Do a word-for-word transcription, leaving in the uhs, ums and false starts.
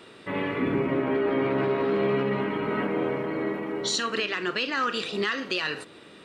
Sobre la novela original de Alfonso.